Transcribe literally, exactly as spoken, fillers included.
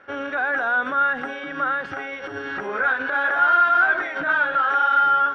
Mangal Mahima Shri पुरंदरा Vitthala